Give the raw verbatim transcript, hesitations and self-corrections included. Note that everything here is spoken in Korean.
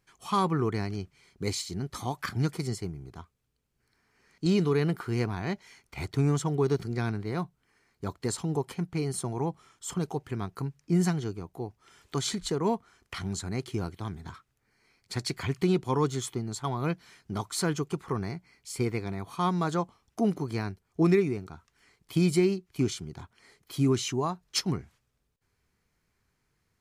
화합을 노래하니 메시지는 더 강력해진 셈입니다. 이 노래는 그해 말 대통령 선거에도 등장하는데요. 역대 선거 캠페인송으로 손에 꼽힐 만큼 인상적이었고 또 실제로 당선에 기여하기도 합니다. 자칫 갈등이 벌어질 수도 있는 상황을 넉살 좋게 풀어내 세대 간의 화합마저 꿈꾸게 한 오늘의 유행가 디제이 디오씨입니다. 디오씨와 춤을.